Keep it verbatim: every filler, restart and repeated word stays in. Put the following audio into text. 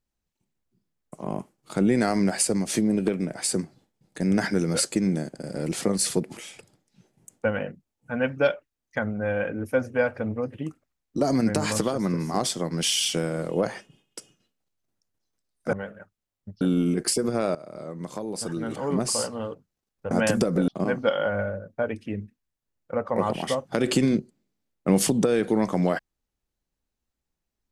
اه خلينا يا عم نحسمها، في مين غيرنا يحسمها؟ كان احنا اللي ماسكين آه، الفرنس فوتبول. تمام، هنبدأ. كان آه، اللي فاز بيها كان رودري لا من من تحت بقى، مانشستر من سيتي. عشرة مش آه، واحد. تمام يعني. اللي كسبها آه، نخلص احنا نقول الحماس. القائمة. تمام هتبدأ بال تمام اه نبدأ. آه، هاري كين رقم رقم عشرة. عشرة هاري كين. المفروض ده يكون رقم واحد.